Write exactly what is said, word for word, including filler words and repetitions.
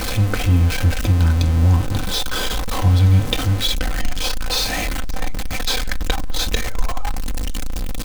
T P fifty-nine was, causing it to experience the same thing its victims do.